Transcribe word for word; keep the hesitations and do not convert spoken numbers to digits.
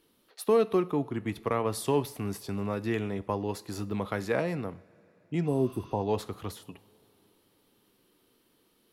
Стоит только укрепить право собственности на надельные полоски за домохозяином, и на этих полосках растут